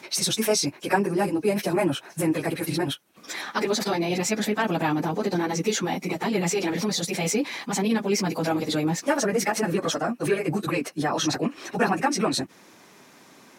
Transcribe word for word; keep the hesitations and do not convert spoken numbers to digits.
στη σωστή θέση και κάνει τη δουλειά για την οποία είναι φτιαγμένος, δεν είναι τελικά και πιο ευτυχισμένος. Ακριβώς αυτό είναι. Η εργασία προσφέρει πάρα πολλά πράγματα. Οπότε το να αναζητήσουμε την κατάλληλη εργασία και να βρεθούμε στη σωστή θέση μας ανοίγει ένα πολύ σημαντικό δρόμο για τη ζωή μας. Διάβασα πριν κάτι σε ένα βιβλίο πρόσφατα, το βιβλίο λέγεται Good to Great για όσους μας ακούν, που πραγματικά με συγκλώνησε.